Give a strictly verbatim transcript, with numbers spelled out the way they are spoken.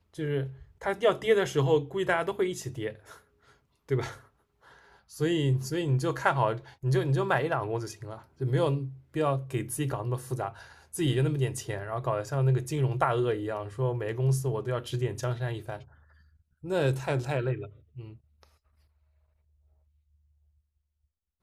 就是它要跌的时候，估计大家都会一起跌，对吧？所以，所以你就看好，你就你就买一两个就行了，就没有必要给自己搞那么复杂，自己就那么点钱，然后搞得像那个金融大鳄一样，说每个公司我都要指点江山一番，那太太累了。嗯